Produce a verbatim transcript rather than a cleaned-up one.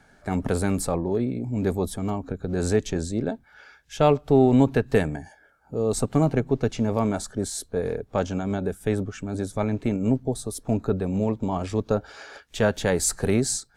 în prezența lui, un devoțional, cred că de zece zile, și altul Nu te teme. Săptămâna trecută cineva mi-a scris pe pagina mea de Facebook și mi-a zis: Valentin, nu pot să spun cât de mult mă ajută ceea ce ai scris,